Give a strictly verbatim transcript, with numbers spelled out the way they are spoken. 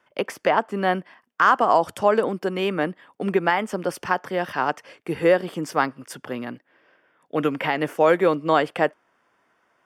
Expertinnen, aber auch tolle Unternehmen, um gemeinsam das Patriarchat gehörig ins Wanken zu bringen. Und um keine Folge und Neuigkeit